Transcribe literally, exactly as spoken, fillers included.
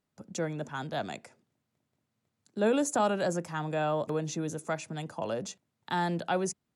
during the pandemic. Lola started as a cam girl when she was a freshman in college, and I was